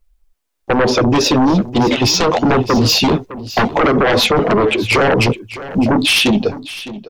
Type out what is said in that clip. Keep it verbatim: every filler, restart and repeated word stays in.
Pendant cette décennie, il écrit cinq romans policiers en collaboration avec George Goodchild.